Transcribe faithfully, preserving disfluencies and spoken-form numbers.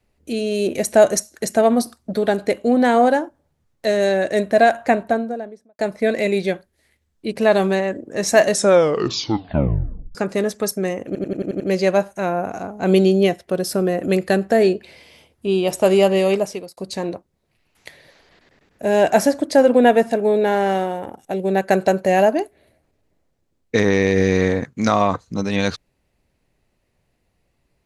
y esta- est- estábamos durante una hora eh, entera cantando la misma canción, él y yo. Y claro, me, esa, esas canciones pues me, me, me lleva a, a mi niñez, por eso me, me encanta y, y hasta día de hoy la sigo escuchando. Eh, ¿has escuchado alguna vez alguna, alguna cantante árabe? Eh, no, no tenía la